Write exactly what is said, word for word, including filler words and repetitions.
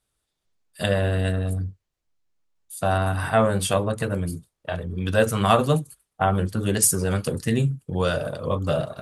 آه فهحاول ان شاء الله كده من يعني من بدايه النهارده اعمل تو دو ليست زي ما انت قلت لي و- وابدا